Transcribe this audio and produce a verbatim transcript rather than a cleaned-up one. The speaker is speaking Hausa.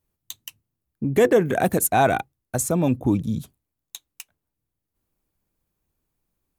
Gadar da aka tsara a saman kogi.